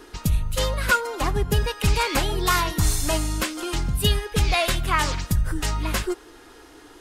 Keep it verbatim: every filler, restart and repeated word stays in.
天空也會變得更加美麗，明月照遍地球，呼啦呼。